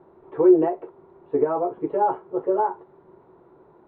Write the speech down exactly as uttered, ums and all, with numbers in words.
twin neck cigar box guitar. Look at that.